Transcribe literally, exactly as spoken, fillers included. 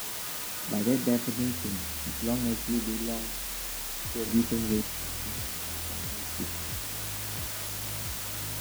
By that definition, as long as you belong to a different race,